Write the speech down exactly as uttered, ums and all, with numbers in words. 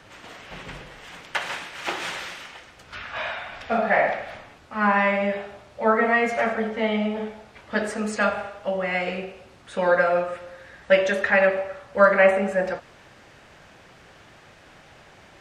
Okay, I organized everything, put some stuff away, sort of, like just kind of organize things into